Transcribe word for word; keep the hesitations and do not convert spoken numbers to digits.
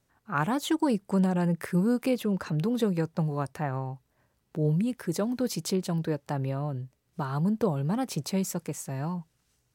알아주고 있구나라는 그게 좀 감동적이었던 것 같아요. 몸이 그 정도 지칠 정도였다면 마음은 또 얼마나 지쳐 있었겠어요.